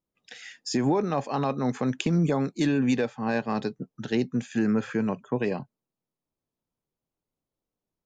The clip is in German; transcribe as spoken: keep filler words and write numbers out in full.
Sie wurden auf Anordnung von Kim Jong-il wieder verheiratet und drehten Filme für Nordkorea.